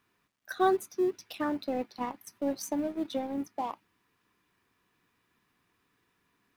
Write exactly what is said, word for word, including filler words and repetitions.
Constant counterattacks forced some of the Germans back.